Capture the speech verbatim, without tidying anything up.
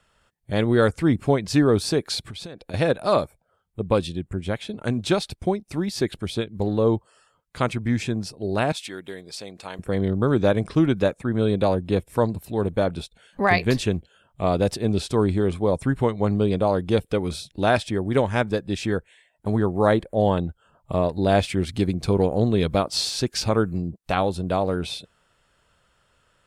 And we are three point zero six percent ahead of the budgeted projection and just zero point three six percent below contributions last year during the same time frame. And remember, that included that three million dollars gift from the Florida Baptist right. Convention. Uh, that's in the story here as well. three point one million dollars gift that was last year. We don't have that this year, and we are right on uh, last year's giving total, only about six hundred thousand dollars.